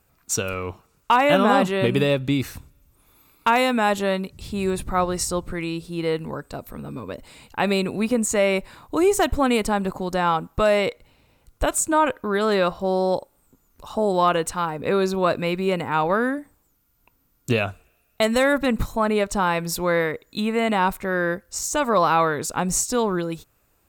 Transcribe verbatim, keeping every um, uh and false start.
So I, I imagine don't know. Maybe they have beef. I imagine he was probably still pretty heated and worked up from the moment. I mean, we can say, well, he's had plenty of time to cool down, but that's not really a whole whole lot of time. It was what, maybe an hour? Yeah. And there have been plenty of times where even after several hours, I'm still really